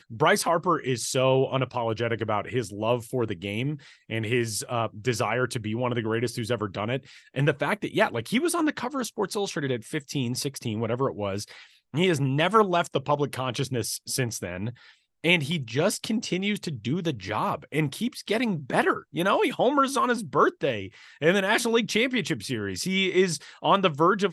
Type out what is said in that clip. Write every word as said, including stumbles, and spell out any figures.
Bryce Harper is so unapologetic about his love for the game and his uh, desire to be one of the greatest who's ever done it. And the fact that, yeah, like he was on the cover of Sports Illustrated at fifteen, sixteen, whatever it was. He has never left the public consciousness since then. And he just continues to do the job and keeps getting better. You know, he homers on his birthday in the National League Championship Series. He is on the verge of